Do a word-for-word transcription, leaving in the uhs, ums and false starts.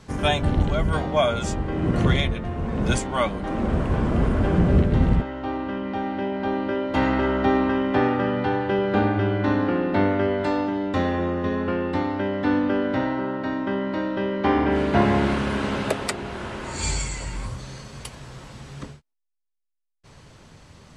thank whoever it was who created this road.